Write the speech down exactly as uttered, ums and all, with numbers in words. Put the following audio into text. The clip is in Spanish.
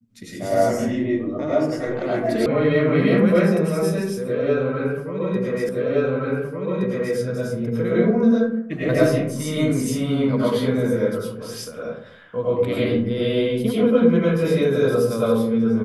Sí, sí. Ah, sí, no, exactamente. Sí. Muy bien, muy bien. Pues entonces te voy a devolver el juego y te voy a devolver el juego y te voy a hacer la siguiente pregunta. Así, sin, sin opciones de respuesta. Ok. Eh, ¿quién fue el primer presidente de los Estados Unidos?